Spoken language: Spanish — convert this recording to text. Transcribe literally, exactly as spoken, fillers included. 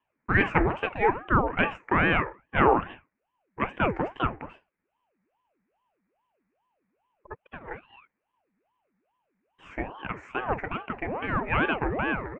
Hace mucho tiempo estoy ahora, bastantes tiempos. Sí, así me comento que me voy a volver.